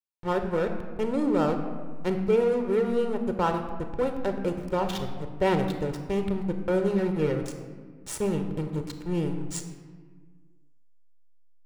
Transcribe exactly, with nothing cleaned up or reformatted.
Hard work, a new love, and daily wearying of the body to the point of exhaustion had banished those phantoms of earlier years, singing in his dreams.